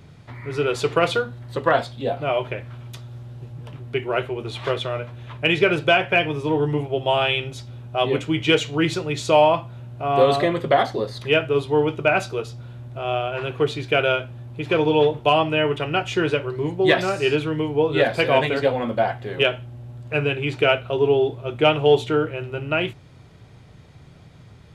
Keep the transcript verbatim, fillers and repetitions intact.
Is it a suppressor? Suppressed, yeah. No, okay. Big rifle with a suppressor on it. And he's got his backpack with his little removable mines, uh, yep. which we just recently saw. Uh, those came with the Basilisk. Yep, those were with the Basilisk. Uh, and of course he's got a he's got a little bomb there, which I'm not sure is that removable yes. or not. It is removable. Yes, I think there. He's got one on the back too. Yep. And then he's got a little a gun holster and the knife.